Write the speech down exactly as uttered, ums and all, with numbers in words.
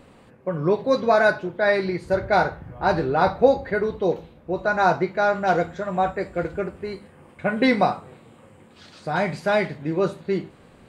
પણ લોકો દ્વારા ચૂંટાયેલી સરકાર આજ લાખો ખેડૂતો પોતાના અધિકારના રક્ષણ માટે કડકડતી ઠંડીમાં સાઠ સાઠ દિવસથી